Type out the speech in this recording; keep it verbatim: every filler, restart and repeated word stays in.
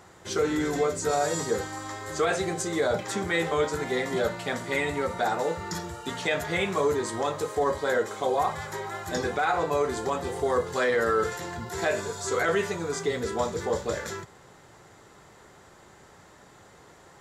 Show you what's uh, in here. So as you can see, you have two main modes in the game. You have campaign and you have battle. The campaign mode is one to four player co-op, and the battle mode is one to four player competitive. So everything in this game is one to four player.